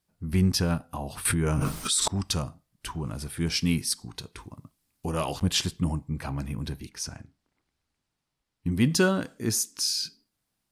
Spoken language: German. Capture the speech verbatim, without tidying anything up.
Winter auch für Scooter-Touren, also für Schneescooter-Touren. Oder auch mit Schlittenhunden kann man hier unterwegs sein. Im Winter ist